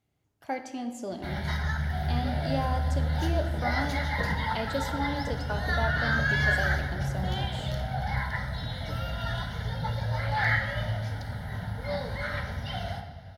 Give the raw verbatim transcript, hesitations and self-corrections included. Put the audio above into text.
Cartoon Saloon. And yeah, to be upfront, I just wanted to talk about them because I like them so much.